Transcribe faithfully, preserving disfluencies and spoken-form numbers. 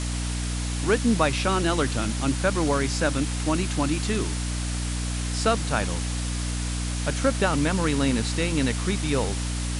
Written by Sean Ellerton on February seventh, twenty twenty-two. Subtitled: A trip down memory lane of staying in a creepy old